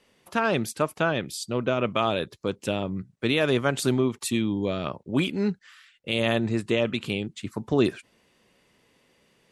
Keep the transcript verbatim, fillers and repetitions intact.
times, tough times, no doubt about it. But um, but yeah, they eventually moved to uh, Wheaton, and his dad became chief of police.